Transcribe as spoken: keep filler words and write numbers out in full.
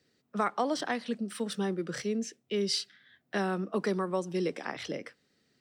waar alles eigenlijk volgens mij mee begint is... Um, Oké, okay, maar wat wil ik eigenlijk?